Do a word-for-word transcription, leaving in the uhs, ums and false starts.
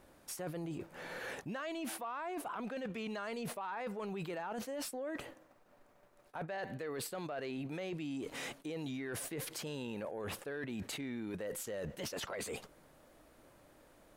seventy. ninety-five? I'm going to be ninety-five when we get out of this, Lord? I bet there was somebody maybe in year fifteen or thirty-two that said, this is crazy.